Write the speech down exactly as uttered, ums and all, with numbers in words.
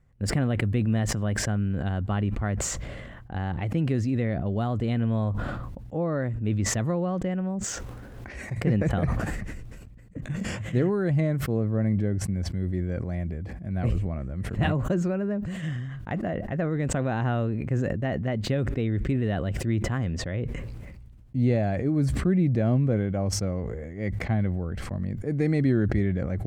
It was kind of like a big mess of like some uh, body parts. Uh, I think it was either a wild animal or maybe several wild animals. Couldn't tell. There were a handful of running jokes in this movie that landed, and that was one of them for me. That was one of them? I thought I thought we were going to talk about how, because that, that joke, they repeated that like three times, right? Yeah, it was pretty dumb, but it also, it kind of worked for me. They maybe repeated it like